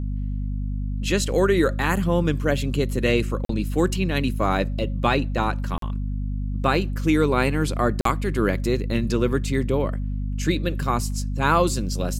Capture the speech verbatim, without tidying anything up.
Just order your at-home impression kit today for only fourteen ninety-five at Byte dot com. Byte clear liners are doctor-directed and delivered to your door. Treatment costs thousands less